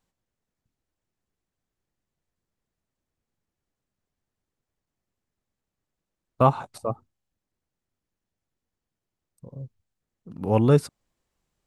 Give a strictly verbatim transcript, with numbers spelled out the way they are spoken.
صح صح. والله